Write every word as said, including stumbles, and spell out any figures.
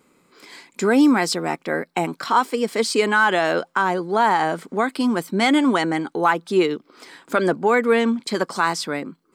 Dream resurrector and coffee aficionado, I love working with men and women like you, from the boardroom to the classroom.